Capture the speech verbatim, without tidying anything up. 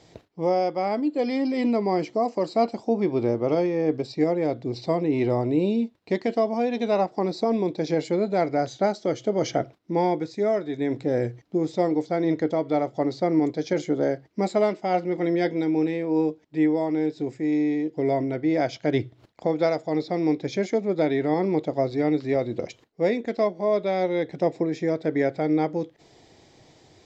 و به همین دلیل این نمایشگاه فرصت خوبی بوده برای بسیاری از دوستان ایرانی که کتاب‌هایی که در افغانستان منتشر شده در دسترس داشته باشند. ما بسیار دیدیم که دوستان گفتن این کتاب در افغانستان منتشر شده. مثلا فرض می‌کنیم یک نمونه او دیوان صوفی غلام نبی اشقری خب در افغانستان منتشر شد و در ایران متقاضیان زیادی داشت و این کتاب‌ها در کتاب فروشی‌ها طبیعتاً نبود.